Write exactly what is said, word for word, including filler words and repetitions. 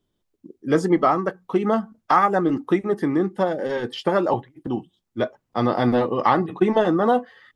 لازم يبقى عندك قيمه اعلى من قيمه ان انت آه، تشتغل او تجيب فلوس. لا، انا انا عندي قيمه ان انا